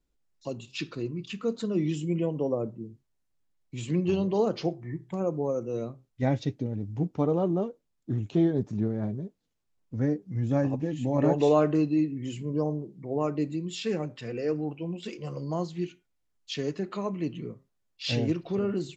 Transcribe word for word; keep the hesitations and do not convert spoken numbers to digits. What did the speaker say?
Hadi çıkayım iki katına yüz milyon dolar diyeyim. yüz milyon Yani dolar çok büyük para bu arada ya. gerçekten öyle. Bu paralarla ülke yönetiliyor yani. Ve Abi müzayedede yüz bu milyon araç dolar dedi, yüz milyon dolar dediğimiz şey hani T L'ye vurduğumuzda inanılmaz bir şeye tekabül ediyor. evet, Şehir evet. kurarız,